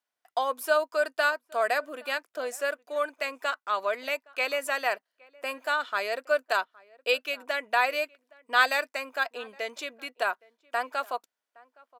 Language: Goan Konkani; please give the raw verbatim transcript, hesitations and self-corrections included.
ऑब्जर्व करता थोड्या भुरग्यांक थंयसर कोण तेंकां आवडले केले जाल्यार तेंकां हायर करता एक एकदां डायरेक्ट नाल्यार तेंकां इंटर्नशीप दिता तांकां फक्त